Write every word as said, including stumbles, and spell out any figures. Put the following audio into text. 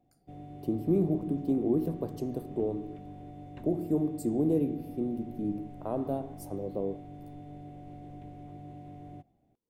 Тэнхмийн хүүхдүүдийн уйлах бачимдах дуу нь бүх юм зөвүүнээр ирэх нь гэдгийг Анда сануулав.